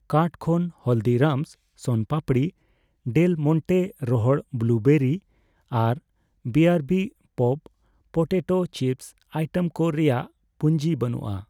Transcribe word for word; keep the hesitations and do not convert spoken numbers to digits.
Cart ᱠᱷᱚᱱ ᱦᱚᱞᱫᱤᱨᱟᱢᱥ ᱥᱳᱱᱟ papdi, Del Monte ᱨᱚᱦᱚᱲ ᱵᱚᱞᱩᱵᱮᱨᱤ ᱟᱨ ᱵᱤᱟᱨᱵᱤ ᱯᱚᱯᱰ ᱯᱚᱴᱮᱴᱳ ᱪᱤᱯᱥ ᱟᱭᱴᱮᱢ ᱠᱚ ᱨᱮᱭᱟᱜ ᱯᱩᱧᱡᱤ ᱵᱟᱹᱱᱩᱜᱼᱟ ᱾